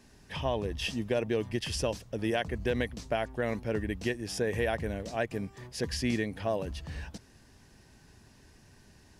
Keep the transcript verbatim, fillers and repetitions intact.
college. You've got to be able to get yourself the academic background and pedigree to get you say, hey, I can, I can succeed in college.